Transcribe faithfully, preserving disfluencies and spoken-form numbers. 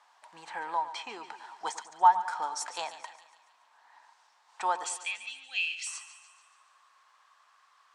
meter-long tube with one closed end. Draw the standing waves